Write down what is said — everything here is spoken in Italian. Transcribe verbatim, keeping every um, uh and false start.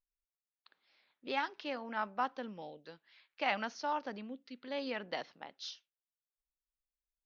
Vi è anche una Battle Mode, che è una sorta di multiplayer deathmatch.